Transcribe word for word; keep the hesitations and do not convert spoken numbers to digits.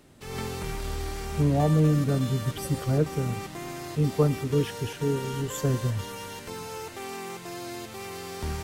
Um homem andando de bicicleta enquanto dois cachorros o seguem.